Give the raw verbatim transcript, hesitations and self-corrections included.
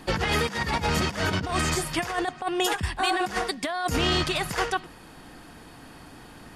Most just can't run up on me. Leaning like a dummy, getting swept up.